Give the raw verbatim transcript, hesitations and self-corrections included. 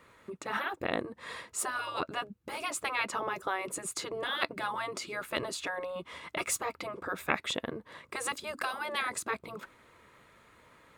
to happen. So the biggest thing I tell my clients is to not go into your fitness journey expecting perfection. Because if you go in there expecting